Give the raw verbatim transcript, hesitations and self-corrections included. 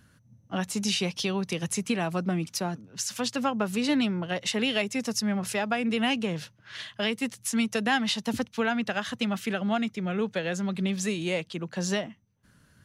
רציתי שיכירו אותי, רציתי לעבוד במקצוע. בסופו של דבר, בוויז'נים שלי ראיתי את עצמי מופיעה באינדי נגב. ראיתי את עצמי, אתה יודע, משתפת פעולה מתארחת עם הפילהרמונית, עם הלופר, איזה מגניב זה יהיה, כאילו כזה.